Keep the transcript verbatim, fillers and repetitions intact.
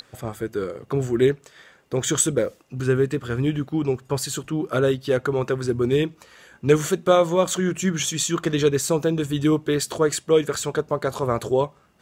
Enfin, en fait, euh, comme vous voulez. Donc sur ce, bah, vous avez été prévenu du coup. Donc pensez surtout à liker, à commenter, à vous abonner. Ne vous faites pas avoir sur YouTube. Je suis sûr qu'il y a déjà des centaines de vidéos P S trois Exploit version quatre point quatre-vingt-trois.